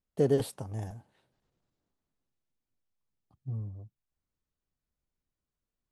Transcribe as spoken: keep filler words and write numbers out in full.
手でしたね。うん。